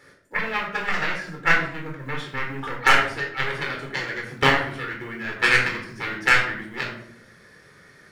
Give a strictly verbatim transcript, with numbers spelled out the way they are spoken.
Well, no, no, that's the package given permission, maybe, so I would say, I would say that's okay, like, if the Dolphins started doing that, then I think it's considered tampering, because we have